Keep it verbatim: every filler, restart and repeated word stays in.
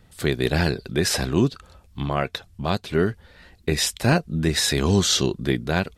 Federal de Salud, Mark Butler, está deseoso de dar